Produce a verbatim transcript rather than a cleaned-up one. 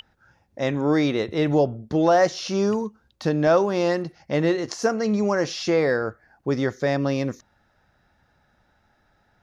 and read it. It will bless you to no end, and it, it's something you want to share with your family and friends.